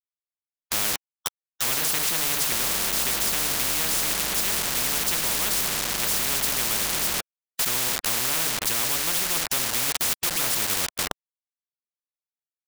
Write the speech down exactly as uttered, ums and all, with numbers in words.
আমাদের সেকশন এ ছিল, section B আর C হচ্ছে, বি হচ্ছে কমার্স আর সি হচ্ছে হিউম্যানিটিস। সো আমরা যা বদমাশি করতাম বি আর সি ক্লাস নিতে পারতাম।